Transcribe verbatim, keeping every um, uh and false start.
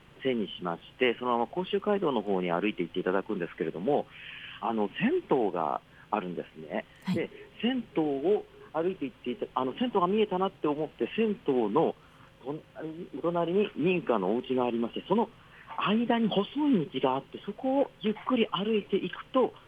線にしまして、そのまま甲州街道の方に歩いて行っていただくんですけれども、あの銭湯があるんですね、はい、で銭湯を歩いて行っていたあの銭湯が見えたなって思って、銭湯の隣に民家のお家がありまして、その間に細い道があって、そこをゆっくり歩いていくと